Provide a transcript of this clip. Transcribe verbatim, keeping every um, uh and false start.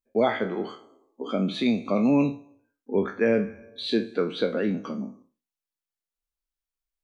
واحد وخمسين قانون وكتاب ستة وسبعين قانون.